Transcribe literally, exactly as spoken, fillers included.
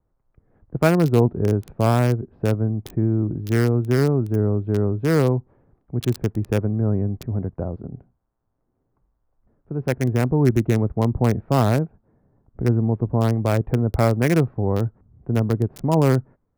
The final result is five seven two zero zero zero zero zero, which is fifty-seven million two hundred thousand. For the second example, we begin with one point five. Because we're multiplying by ten to the power of negative four, the number gets smaller,